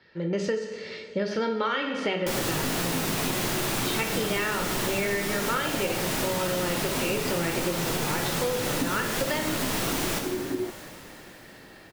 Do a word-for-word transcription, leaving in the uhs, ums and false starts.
I mean, this is, you know, so the mindset is about checking out where your mind is. Going like, okay, so I think this is logical or not. So then